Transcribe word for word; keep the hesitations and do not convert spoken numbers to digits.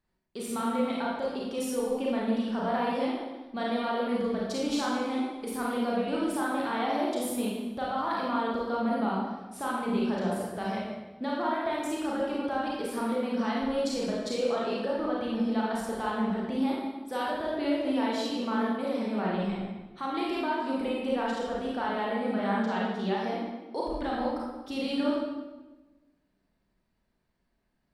इस मामले में अब तक इक्कीस लोगों के मरने की खबर आई है। मरने वालों में दो बच्चे भी शामिल हैं। इस हमले का वीडियो भी सामने आया है, जिसमें तबाह इमारतों का मलबा सामने देखा जा सकता है। नवभारत टाइम्स की खबर के मुताबिक इस हमले में घायल हुए छह बच्चे और एक गर्भवती महिला अस्पताल में भर्ती हैं। ज्यादातर पीड़ित रिहायशी इमारत में रहने वाले हैं। हमले के बाद यूक्रेन के राष्ट्रपति कार्यालय ने बयान जारी किया है। उप प्रमुख किरिलो